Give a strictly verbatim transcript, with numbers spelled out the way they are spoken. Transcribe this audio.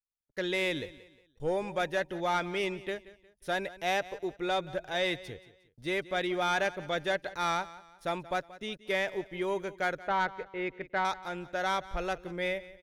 लेल होमबजट वा मिंट सन ऐप उपलब्ध अछि जे परिवारक बजट आ सम्पत्तिकेँ उपयोगकर्ताक एकटा अन्तराफलकमे